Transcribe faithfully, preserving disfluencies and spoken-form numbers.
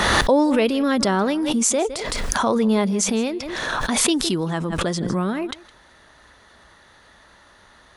"All ready, my darling," he said, holding out his hand. "I think you will have a pleasant ride."